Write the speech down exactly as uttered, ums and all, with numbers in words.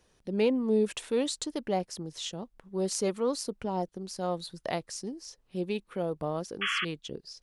The men moved first to the blacksmith shop, where several supplied themselves with axes, heavy crowbars, and sledges.